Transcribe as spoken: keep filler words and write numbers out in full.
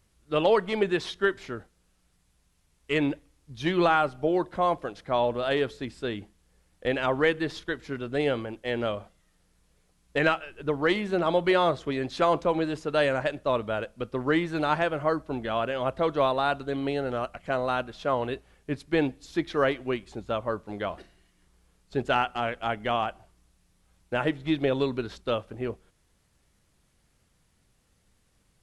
the Lord gave me this scripture in July's board conference called the A F C C. And I read this scripture to them. And, and, uh, and I, the reason, I'm going to be honest with you, and Sean told me this today, and I hadn't thought about it, but the reason I haven't heard from God, and I told you I lied to them men, and I, I kind of lied to Sean. It, it's been six or eight weeks since I've heard from God, since I, I, I got. Now, he gives me a little bit of stuff, and he'll,